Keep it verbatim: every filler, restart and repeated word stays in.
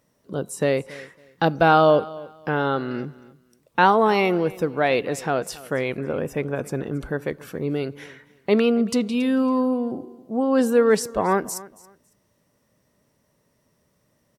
let's say, about um, allying with the right is how it's framed, though I think that's an imperfect framing. I mean, did you, what was the response